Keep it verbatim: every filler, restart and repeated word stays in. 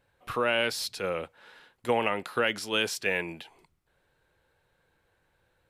press to going on Craigslist and